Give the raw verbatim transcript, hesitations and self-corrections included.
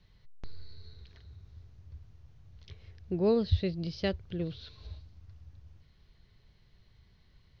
голос шестьдесят плюс